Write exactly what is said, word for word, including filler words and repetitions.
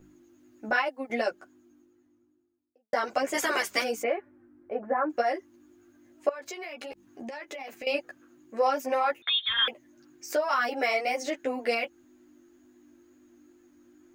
Bye good luck. Example से समझते हैं इसे। Example, fortunately the traffic was not so I managed to get